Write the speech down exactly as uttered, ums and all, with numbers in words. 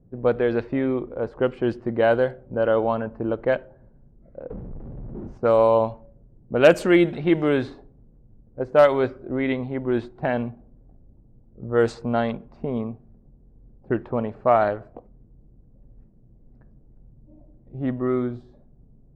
but there's a few uh, scriptures together that I wanted to look at. Uh, so, but let's read Hebrews. Let's start with reading Hebrews ten, verse nineteen through twenty-five. Hebrews